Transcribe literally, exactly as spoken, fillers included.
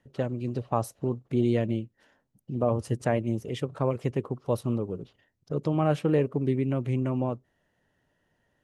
আমি কিন্তু fast food, biryani বা হচ্ছে চাইনিজ এসব খাবার খেতে খুব পছন্দ করি। তো তোমার আসলে এরকম বিভিন্ন ভিন্ন মত।